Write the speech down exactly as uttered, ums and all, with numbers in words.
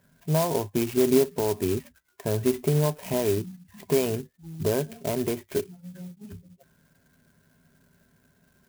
Now officially a pop is consisting of Harry, Stein, Dirk and Destry.